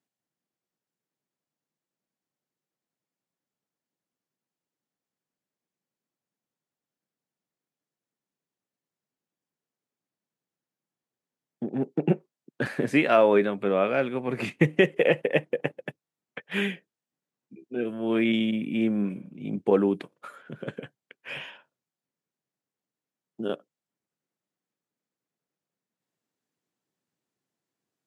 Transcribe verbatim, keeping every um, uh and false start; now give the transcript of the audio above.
Sí, ah, bueno, pero haga algo porque es muy im impoluto. No.